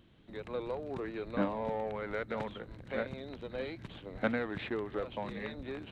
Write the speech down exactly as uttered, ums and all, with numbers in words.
Get a little older, you know. No, well, that don't. Pains and aches. And that never shows up on you. Hinges.